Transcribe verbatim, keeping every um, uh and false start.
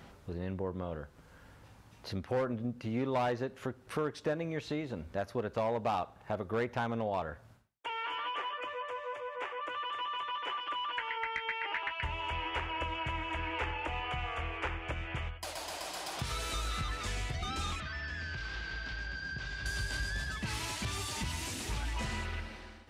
with an inboard motor. It's important to utilize it for, for extending your season. That's what it's all about. Have a great time in the water.